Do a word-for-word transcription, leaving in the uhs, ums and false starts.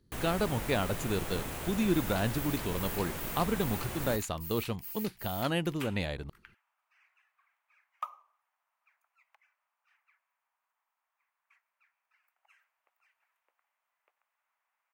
കടമൊക്കെ അടച്ചു തീർത്ത് പുതിയൊരു ബ്രാഞ്ച് കൂടി തുറന്നപ്പോൾ അവരുടെ മുഖത്തുണ്ടായ സന്തോഷം ഒന്ന് കാണേണ്ടത് തന്നെയായിരുന്നു.